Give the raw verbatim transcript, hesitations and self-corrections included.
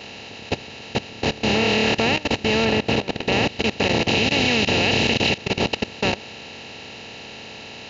Мы вас сделали фотографии, продлили двадцать четыре часа.